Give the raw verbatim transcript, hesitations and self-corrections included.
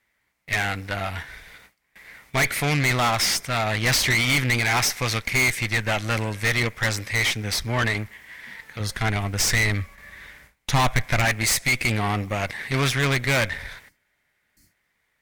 And uh, Mike phoned me last uh, yesterday evening and asked if it was okay if he did that little video presentation this morning. It was kind of on the same topic that I'd be speaking on, but it was really good.